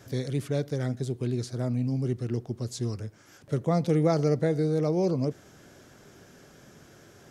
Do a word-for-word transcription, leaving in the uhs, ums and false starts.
riflettere anche su quelli che saranno i numeri per l'occupazione. Per quanto riguarda la perdita del lavoro, noi